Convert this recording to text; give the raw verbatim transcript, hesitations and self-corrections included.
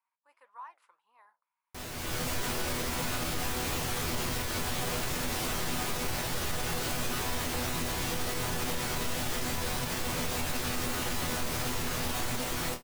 We could ride from here.